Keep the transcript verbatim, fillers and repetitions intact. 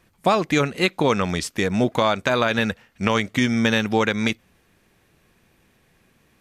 Valtion ekonomistien mukaan tällainen noin kymmenen vuoden mittainen